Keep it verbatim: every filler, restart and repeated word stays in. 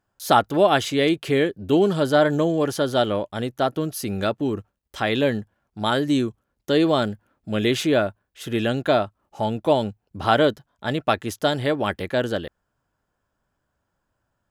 सातवो आशियाई खेळ दोन हजार णव वर्सा जालो आनी तातूंत Singapore, Thailand, Maldives, Taiwan, Malaysia, Sri Lanka, हाँगकाँग, भारत आनी पाकिस्तान हे वांटेकार जाले.